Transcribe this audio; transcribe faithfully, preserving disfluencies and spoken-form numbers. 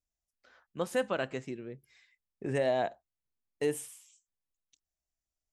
No sé para qué sirve. O sea, es,